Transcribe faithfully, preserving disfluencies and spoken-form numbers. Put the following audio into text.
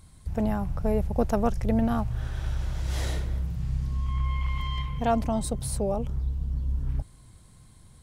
Spuneau că e făcut avort criminal. Era într-un subsol.